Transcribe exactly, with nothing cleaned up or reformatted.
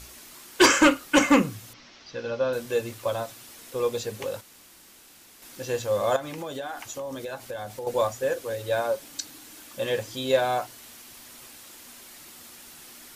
Se trata de, de disparar todo lo que se pueda. Es eso, ahora mismo ya solo me queda esperar. Poco puedo hacer, pues ya energía...